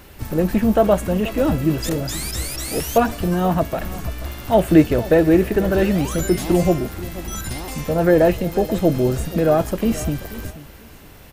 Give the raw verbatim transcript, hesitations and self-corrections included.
Eu lembro que se juntar bastante, acho que é uma vida, sei lá. Opa, que não, rapaz. Olha o Flick, eu pego ele e fica na atrás de mim, sempre eu destruo um robô. Então na verdade tem poucos robôs, esse primeiro ato só tem cinco.